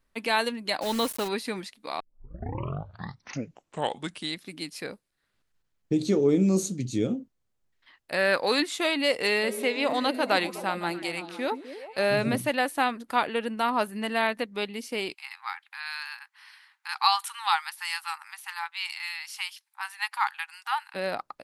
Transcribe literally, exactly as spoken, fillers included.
Geldim gel onunla savaşıyormuş gibi. Aa, çok tatlı, keyifli geçiyor. Peki oyun nasıl bitiyor? Ee, oyun şöyle, e, seviye ona kadar yükselmen gerekiyor. Ee, mesela sen kartlarından hazinelerde böyle şey var. e, e, altın var mesela yazan. Mesela bir e, şey hazine kartlarından